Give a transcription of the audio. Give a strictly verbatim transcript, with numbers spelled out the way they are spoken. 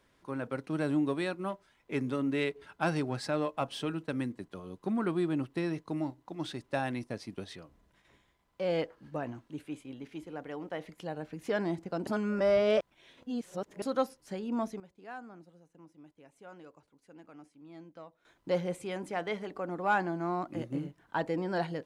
con la apertura de un gobierno en donde ha desguazado absolutamente todo. ¿Cómo lo viven ustedes? ¿Cómo, cómo se está en esta situación? Eh, bueno, difícil, difícil la pregunta, difícil la reflexión en este contexto. Y nosotros seguimos investigando, nosotros hacemos investigación, digo, construcción de conocimiento, desde ciencia, desde el conurbano, ¿no? Uh-huh. eh, eh, atendiendo las,